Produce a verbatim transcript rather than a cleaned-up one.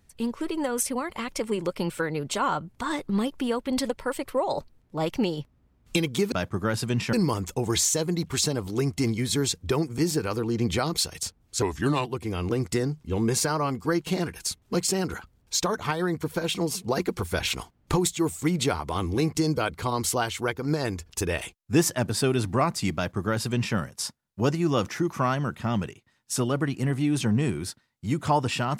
including those who aren't actively looking for a new job, but might be open to the perfect role, like me. In a given by Progressive Insurance month, over seventy percent of LinkedIn users don't visit other leading job sites. So if you're not looking on LinkedIn, you'll miss out on great candidates like Sandra. Start hiring professionals like a professional. Post your free job on linkedin dot com slash recommend today. This episode is brought to you by Progressive Insurance. Whether you love true crime or comedy, celebrity interviews or news, you call the shots